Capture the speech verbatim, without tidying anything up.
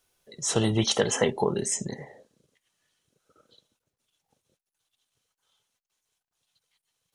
それできたら最高ですね。